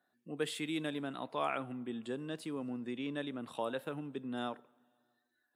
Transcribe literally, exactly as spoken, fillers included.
مبشرين لمن أطاعهم بالجنة ومنذرين لمن خالفهم بالنار.